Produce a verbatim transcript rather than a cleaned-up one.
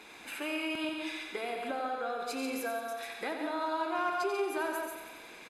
Free, the blood of Jesus, the blood of Jesus.